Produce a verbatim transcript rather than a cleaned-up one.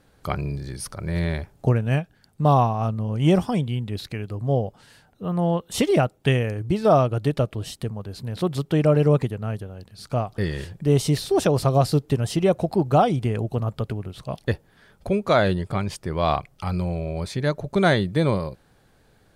感じですかね。これね、まあ、あの言える範囲でいいんですけれども、あのシリアってビザが出たとしてもですね、それずっといられるわけじゃないじゃないですか、ええ、で失踪者を探すっていうのはシリア国外で行ったってことですか？え今回に関してはあのシリア国内での